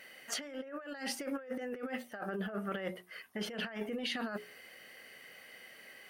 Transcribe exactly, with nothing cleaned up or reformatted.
Teulu welais di flwyddyn ddiwethaf yn hyfryd, felly rhaid i ni siarad